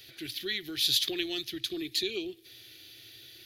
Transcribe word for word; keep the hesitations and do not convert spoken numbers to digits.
chapter three, verses twenty-one through twenty-two.